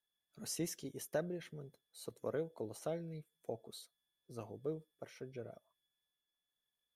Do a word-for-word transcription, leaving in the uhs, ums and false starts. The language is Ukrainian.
Російський істеблішмент сотворив колосальний фокус, загубив першоджерела